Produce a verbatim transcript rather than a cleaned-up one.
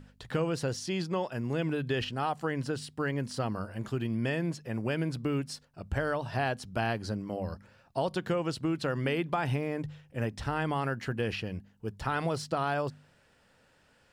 Tecovas has seasonal and limited edition offerings this spring and summer, including men's and women's boots, apparel, hats, bags, and more. All Tecovas boots are made by hand in a time-honored tradition with timeless styles.